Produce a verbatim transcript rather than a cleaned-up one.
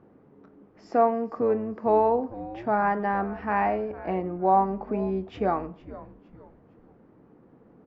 Song Koon Poh, Chua Nam Hai and Wong Kwei Cheong